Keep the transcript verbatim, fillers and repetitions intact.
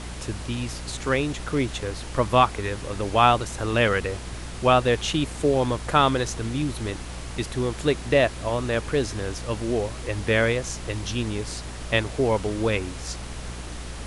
to these strange creatures, provocative of the wildest hilarity, while their chief form of commonest amusement is to inflict death on their prisoners of war in various ingenious and horrible ways.